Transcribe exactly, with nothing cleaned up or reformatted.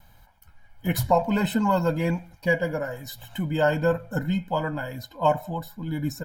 Its population was again categorized to be either repolonized or forcefully resettled.